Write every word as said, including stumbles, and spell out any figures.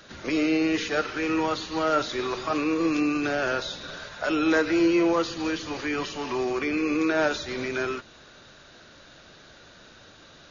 من شر الوسواس الخناس الذي يوسوس في صدور الناس من الجنة